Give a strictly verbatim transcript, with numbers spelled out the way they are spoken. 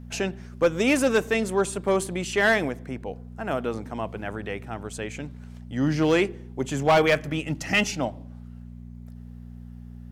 But these are the things we're supposed to be sharing with people. I know it doesn't come up in everyday conversation, usually, which is why we have to be intentional.